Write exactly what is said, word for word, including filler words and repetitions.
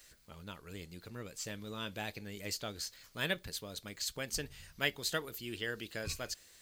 well, not really a newcomer, but Sam Moulin back in the Ice Dogs lineup, as well as Mike Swenson. Mike, we'll start with you here because let's